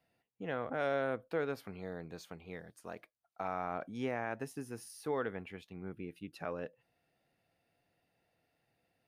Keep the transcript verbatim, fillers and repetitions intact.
You know, uh, throw this one here and this one here. It's like, uh, yeah, this is a sort of interesting movie if you tell it